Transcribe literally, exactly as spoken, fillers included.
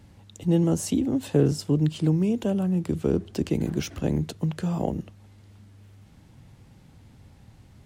In den massiven Fels wurden kilometerlange gewölbte Gänge gesprengt und gehauen.